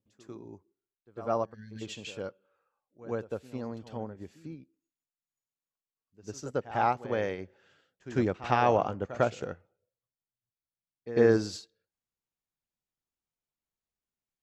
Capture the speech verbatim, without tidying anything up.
to develop a relationship with the feeling tone of your feet. This is the pathway to your power under pressure, is